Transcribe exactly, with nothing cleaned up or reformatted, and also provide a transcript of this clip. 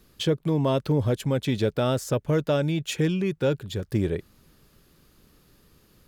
શિક્ષકનું માથું હચમચી જતાં સફળતાની છેલ્લી તક જતી રહી.